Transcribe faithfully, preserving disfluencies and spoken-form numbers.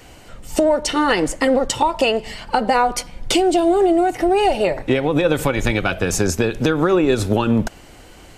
Four times. And we're talking about Kim Jong-un in North Korea here. Yeah, well, the other funny thing about this is that there really is one